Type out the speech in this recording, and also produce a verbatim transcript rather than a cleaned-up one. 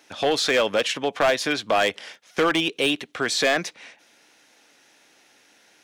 wholesale vegetable prices by thirty-eight percent.